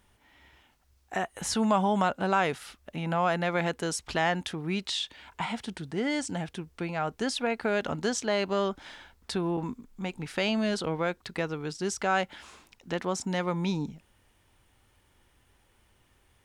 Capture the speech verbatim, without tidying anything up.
uh, through my whole life. You know, I never had this plan to reach, I have to do this and I have to bring out this record on this label to make me famous or work together with this guy. That was never me.